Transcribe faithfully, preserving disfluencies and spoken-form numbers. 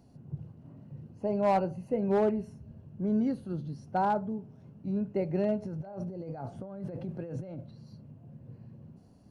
Senhoras e senhores, ministros de Estado e integrantes das delegações aqui presentes,